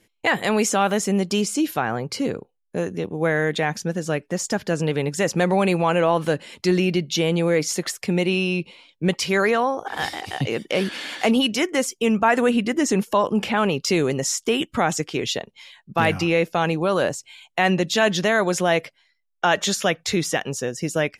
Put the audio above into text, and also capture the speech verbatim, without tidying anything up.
Yeah, and we saw this in the D C filing, too, uh, where Jack Smith is like, this stuff doesn't even exist. Remember when he wanted all the deleted January sixth committee material? Uh, and, and he did this in, by the way, he did this in Fulton County, too, in the state prosecution by yeah. D A Fani Willis. And the judge there was like, uh, just like two sentences. He's like,